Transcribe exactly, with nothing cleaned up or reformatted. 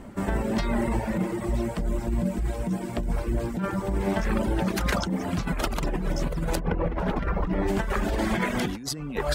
Using